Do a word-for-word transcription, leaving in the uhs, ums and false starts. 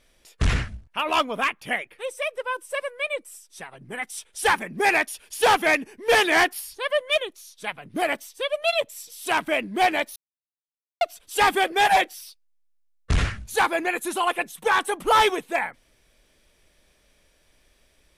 How long will that take? They said about seven minutes. Seven minutes? Seven minutes? Seven minutes? Seven minutes? Seven minutes? Seven minutes? Seven minutes? Seven minutes? Seven minutes is all I can spare to play with them!